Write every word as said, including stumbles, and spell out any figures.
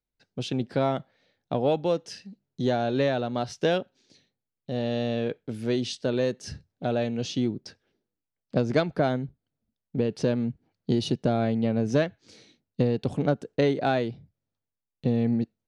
מה שנקרא, הרובוט יעלה על המאסטר, וישתלט על האנושיות. אז גם כאן, בעצם, יש את העניין הזה. תוכנת איי איי